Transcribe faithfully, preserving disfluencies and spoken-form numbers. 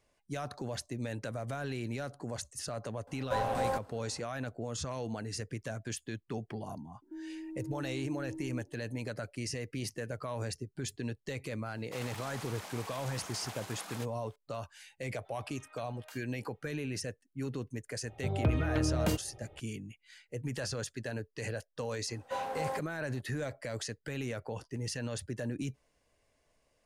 jatkuvasti mentävä väliin, jatkuvasti saatava tila ja aika pois ja aina kun on sauma, niin se pitää pystyä tuplaamaan. Et monet, monet ihmettelee, että minkä takia se ei pisteitä kauheasti pystynyt tekemään, niin ei ne raiturit kyllä kauheasti sitä pystynyt auttaa, eikä pakitkaan, mutta kyllä niin pelilliset jutut, mitkä se teki, niin mä en saanut sitä kiinni, että mitä se olisi pitänyt tehdä toisin. Ehkä määrätyt hyökkäykset peliä kohti, niin sen olisi pitänyt itse